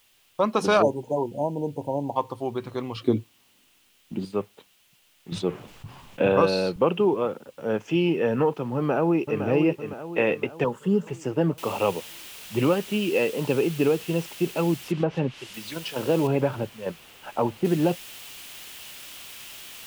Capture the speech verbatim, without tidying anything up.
فانت ساعد بالظبط. الدوله، اعمل انت كمان محطه فوق بيتك، ايه المشكله؟ بالظبط. بالظبط. آه بس برضو آه آه، في آه نقطة مهمة قوي اللي هي آه التوفير في استخدام الكهرباء. دلوقتي آه انت بقيت دلوقتي في ناس كتير قوي تسيب مثلا التلفزيون شغال وهي داخلة تنام، او تسيب اللاب